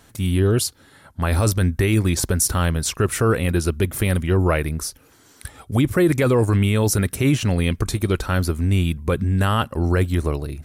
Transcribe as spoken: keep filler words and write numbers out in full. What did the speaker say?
years. My husband daily spends time in Scripture and is a big fan of your writings. We pray together over meals and occasionally in particular times of need, but not regularly.